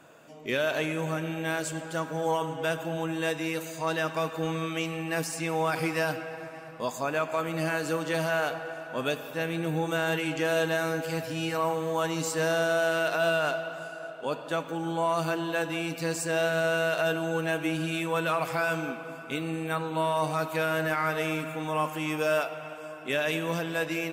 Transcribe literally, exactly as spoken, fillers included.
يا أيها الناس اتقوا ربكم الذي خلقكم من نفس واحدة وخلق منها زوجها وبث منهما رجالا كثيرا ونساء واتقوا الله الذي تساءلون به والأرحام إن الله كان عليكم رقيبا. يا أيها الذين